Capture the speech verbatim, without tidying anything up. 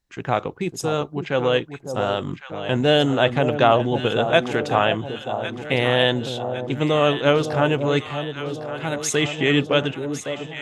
Chicago pizza, which I like. Um, and then I kind of got a little bit of extra time. And even though I, I was kind of like, I was kind of satiated by the